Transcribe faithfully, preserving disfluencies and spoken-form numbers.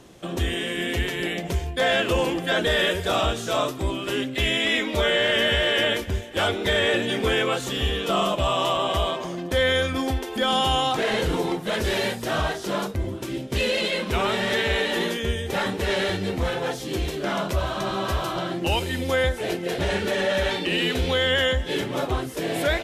Telumja neta shakuli imwe Yangeni mwe washilaba Telumja Telumja neta shakuli imwe Yangeni mwe washilaba O imwe Sekelele imwe Imwe wanse